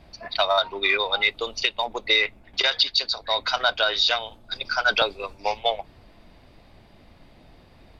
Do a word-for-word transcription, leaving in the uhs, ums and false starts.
자가 누구요 아니 돈세 동부대 자치 친척도 카나다 장 아니 카나다 그 뭐뭐